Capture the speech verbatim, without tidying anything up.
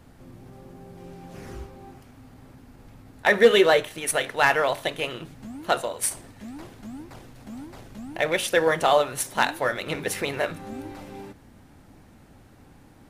I really like these, like, lateral thinking puzzles. I wish there weren't all of this platforming in between them.